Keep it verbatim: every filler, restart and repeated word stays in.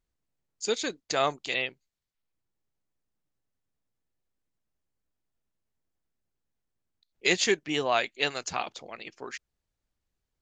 Such a dumb game. It should be like in the top twenty for sure.